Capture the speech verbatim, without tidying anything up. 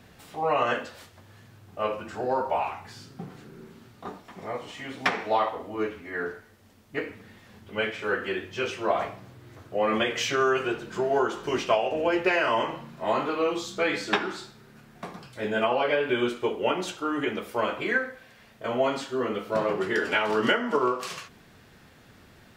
front of the drawer box. And I'll just use a little block of wood here, yep, to make sure I get it just right. I want to make sure that the drawer is pushed all the way down onto those spacers, and then all I got to do is put one screw in the front here and one screw in the front over here. Now remember,